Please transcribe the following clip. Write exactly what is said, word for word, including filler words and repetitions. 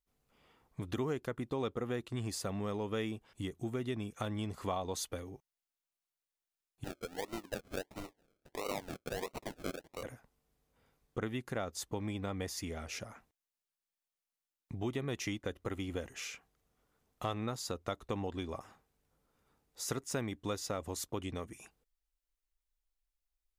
V druhej kapitole prvej knihy Samuelovej je uvedený Annín chválospev. Prvýkrát spomína Mesiáša. Budeme čítať prvý verš. Anna sa takto modlila. Srdce mi plesá v Hospodinovi.